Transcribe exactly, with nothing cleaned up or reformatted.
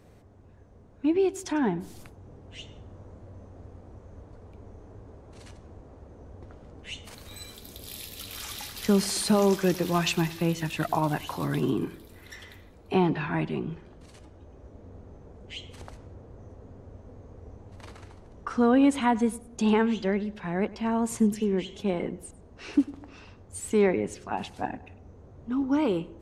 Maybe it's time. Feels so good to wash my face after all that chlorine. And hiding. Chloe has had this damn dirty pirate towel since we were kids. Serious flashback. No way.